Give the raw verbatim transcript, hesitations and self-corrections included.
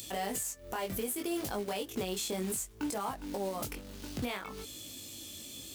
us by visiting awake nations dot org. Now,